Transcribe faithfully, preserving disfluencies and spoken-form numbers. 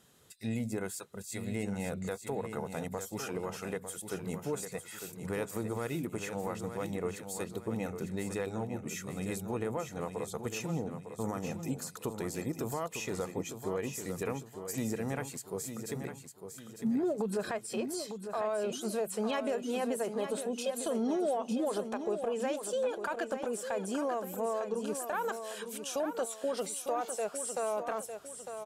лидеры сопротивления для торга, вот они послушали вашу лекцию сто дней после, и говорят, вы говорили, почему важно планировать и писать документы для идеального будущего, но есть более важный вопрос, а почему в момент X кто-то из элиты вообще захочет говорить с, лидером, с лидерами российского сопротивления? Могут захотеть, что называется, не, оби не обязательно это случится, но может такое произойти, как это происходило в других странах, в чем-то схожих ситуациях с транспортом.